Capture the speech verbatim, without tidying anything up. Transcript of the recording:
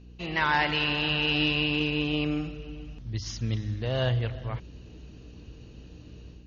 عليم. بسم الله الرحمن